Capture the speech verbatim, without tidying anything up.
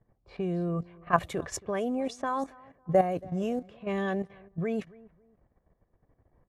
to have to explain yourself, that you can re